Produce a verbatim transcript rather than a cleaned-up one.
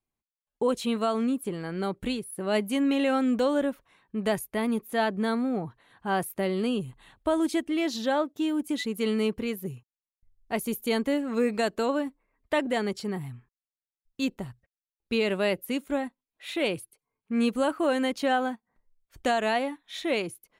Очень волнительно, но приз в один миллион долларов достанется одному, а остальные получат лишь жалкие утешительные призы. Ассистенты, вы готовы? Тогда начинаем. Итак, первая цифра — шесть. Неплохое начало. Вторая — шесть.